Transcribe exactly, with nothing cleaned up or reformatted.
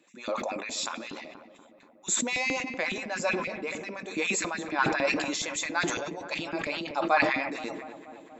بھی اور کانگریس شامل ہے. اس میں پہلی نظر میں دیکھنے میں تو یہی سمجھ میں آتا ہے کہ شیو سینا جو ہے وہ کہیں نہ کہیں اپر ہینڈ